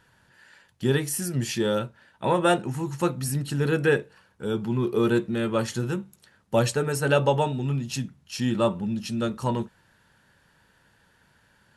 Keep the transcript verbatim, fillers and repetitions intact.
Gereksizmiş ya. Ama ben ufak ufak bizimkilere de e, bunu öğretmeye başladım. Başta mesela babam bunun içi çiğ lan bunun içinden kan